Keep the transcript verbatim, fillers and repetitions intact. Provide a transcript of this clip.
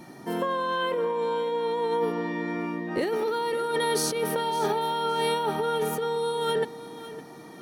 يبغرون الشفاء